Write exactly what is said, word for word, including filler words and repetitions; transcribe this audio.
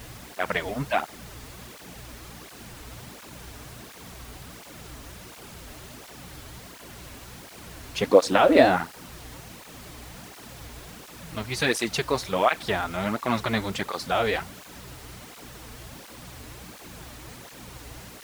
La pregunta. ¿Checoslavia? No quiso decir Checoslovaquia, no, no conozco ningún Checoslavia.